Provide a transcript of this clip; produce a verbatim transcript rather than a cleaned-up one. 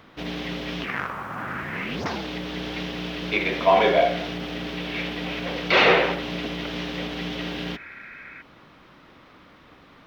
You can call me back.